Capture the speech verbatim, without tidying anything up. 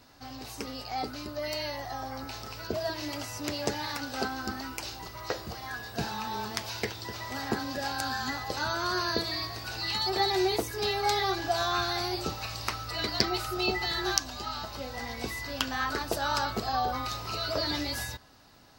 You miss me everywhere, oh, you're gonna miss me when I'm gone, when I'm gone, when I'm gone. You're gonna miss me when I'm gone, you're gonna miss me when I'm gone. You're gonna miss me by myself, oh, you're gonna miss